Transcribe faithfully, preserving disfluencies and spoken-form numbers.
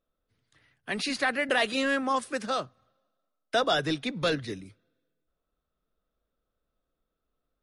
And she started dragging him off with her. तब आदिल की bulb जली.